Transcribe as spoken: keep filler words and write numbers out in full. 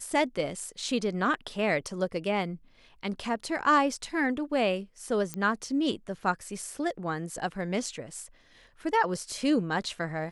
said this, she did not care to look again, and kept her eyes turned away so as not to meet the foxy slit ones of her mistress, for that was too much for her.